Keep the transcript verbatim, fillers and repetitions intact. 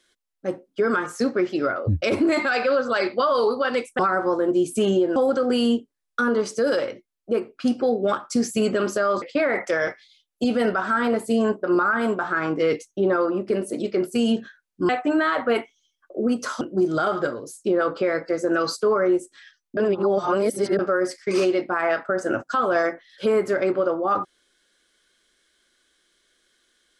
like, you're my superhero. And then, like, it was like, whoa, we wasn't expecting Marvel and D C, and totally understood. Like, people want to see themselves a character, even behind the scenes, the mind behind it. You know, you can you can see acting that, but we t- we love those, you know, characters and those stories. When we go on this universe created by a person of color, kids are able to walk